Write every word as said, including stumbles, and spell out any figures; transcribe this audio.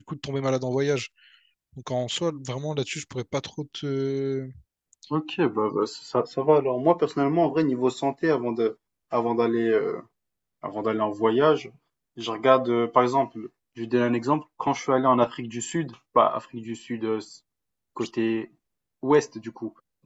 du coup de tomber malade en voyage. Donc en soi, vraiment là-dessus, je pourrais pas trop te. Ok, bah, bah, ça, ça va. Alors moi personnellement, en vrai, niveau santé, avant de, avant d'aller, euh, avant d'aller en voyage, je regarde, euh, par exemple, je vais donner un exemple. Quand je suis allé en Afrique du Sud, pas Afrique du Sud, euh, s- côté ouest du coup.